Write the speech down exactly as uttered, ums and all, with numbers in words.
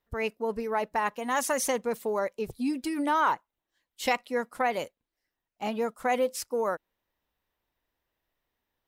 break. We'll be right back. And as I said before, if you do not check your credit and your credit score,